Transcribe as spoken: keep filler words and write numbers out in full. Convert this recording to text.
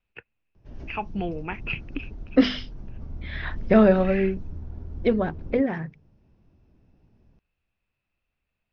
Khóc mù mắt. Trời ơi, nhưng mà ý là